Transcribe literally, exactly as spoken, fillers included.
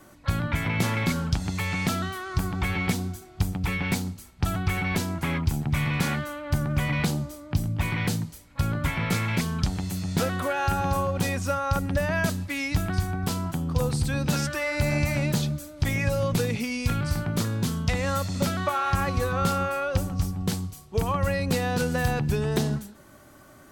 Amplifiers roaring at eleven.